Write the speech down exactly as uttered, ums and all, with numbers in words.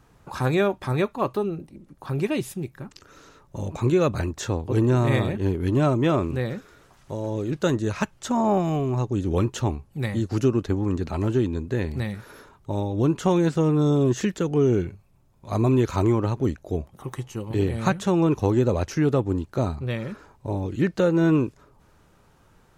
방역, 방역과 어떤 관계가 있습니까? 어, 관계가 많죠. 왜냐, 네. 예, 왜냐하면, 네. 어, 일단 이제 하청하고 이제 원청, 네. 이 구조로 대부분 이제 나눠져 있는데, 네. 어, 원청에서는 실적을 암암리에 강요를 하고 있고, 그렇겠죠. 예, 네. 하청은 거기에다 맞추려다 보니까, 네. 어, 일단은